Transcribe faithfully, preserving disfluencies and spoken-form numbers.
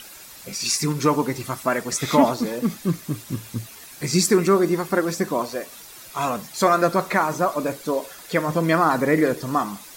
esiste un gioco che ti fa fare queste cose? Esiste un gioco che ti fa fare queste cose? Allora, sono andato a casa, ho detto, ho chiamato mia madre e gli ho detto: mamma,